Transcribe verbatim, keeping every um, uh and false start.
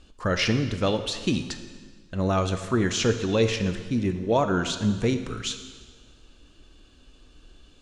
Crushing develops heat and allows a freer circulation of heated waters and vapors.